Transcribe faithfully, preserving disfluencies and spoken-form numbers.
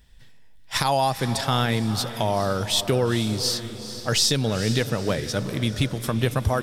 how oftentimes our stories are similar in different ways. I mean, people from different parts